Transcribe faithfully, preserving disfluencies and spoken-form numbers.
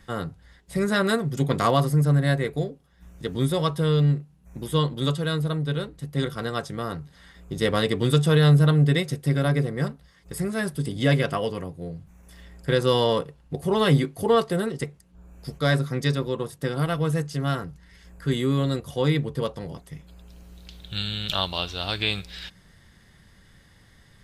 생산은 무조건 나와서 생산을 해야 되고, 이제 문서 같은 문서 문서 처리하는 사람들은 재택을 가능하지만, 이제 만약에 문서 처리하는 사람들이 재택을 하게 되면 이제 생산에서도 이제 이야기가 나오더라고. 그래서 뭐 코로나 이후, 코로나 때는 이제 국가에서 강제적으로 재택을 하라고 해서 했지만 그 이후로는 거의 못 해봤던 것 같아. 음, 아, 맞아. 하긴